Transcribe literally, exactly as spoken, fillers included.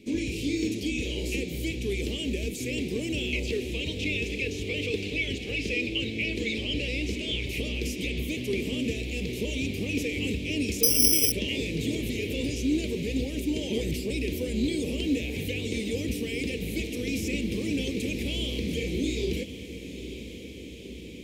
Three huge deals at Victory Honda of San Bruno. It's your final chance to get special clearance pricing on every Honda in stock. Plus, get Victory Honda employee pricing on any select vehicle. And your vehicle has never been worth more when traded for a new Honda. Value your trade at victory san bruno dot com. Then we'll